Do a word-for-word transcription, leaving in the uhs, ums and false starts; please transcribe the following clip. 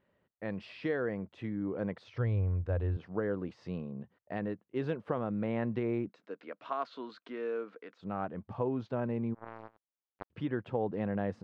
and sharing to an extreme that is rarely seen. And it isn't from a mandate that the apostles give. It's not imposed on anyone. Peter told Ananias